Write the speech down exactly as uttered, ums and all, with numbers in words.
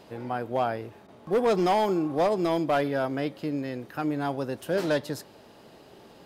and my wife. We were known, well known by uh, making and coming out with the tres leches.